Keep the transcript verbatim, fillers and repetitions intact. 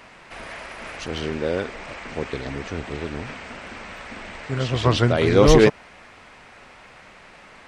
Pues sesenta, pues tenía muchos entonces, ¿no? Tiene sesenta y dos y